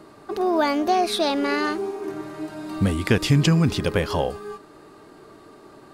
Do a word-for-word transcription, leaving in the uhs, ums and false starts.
不玩热水吗？每一个天真问题的背后，